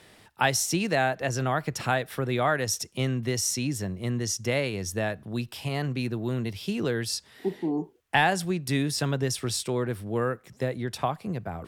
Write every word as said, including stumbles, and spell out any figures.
I see that as an archetype for the artist in this season, in this day, is that we can be the wounded healers mm-hmm. as we do some of this restorative work that you're talking about.